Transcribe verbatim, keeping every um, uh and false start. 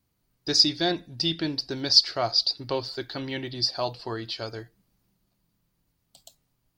This event deepened the mistrust both the communities held for each other.